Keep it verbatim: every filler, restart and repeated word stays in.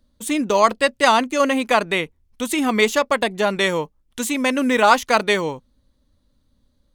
ਤੁਸੀਂ ਦੌੜ 'ਤੇ ਧਿਆਨ ਕਿਉਂ ਨਹੀਂ ਕਰਦੇ? ਤੁਸੀਂ ਹਮੇਸ਼ਾ ਭਟਕ ਜਾਂਦੇ ਹੋ। ਤੁਸੀਂ ਮੈਨੂੰ ਨਿਰਾਸ਼ ਕਰਦੇ ਹੋ।